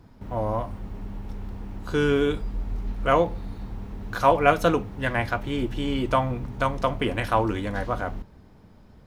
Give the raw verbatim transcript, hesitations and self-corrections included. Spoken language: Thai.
อ๋อคือแล้วเขาแล้วสรุปยังไงครับพี่พี่ต้องต้องต้องเปลี่ยนให้เขาหรือยังไงป่ะครับ